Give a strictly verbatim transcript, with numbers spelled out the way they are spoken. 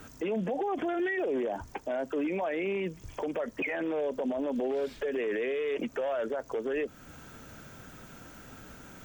Y un poco después del mediodía, ¿verdad? Estuvimos ahí compartiendo, tomando un poco de tereré y todas esas cosas. Y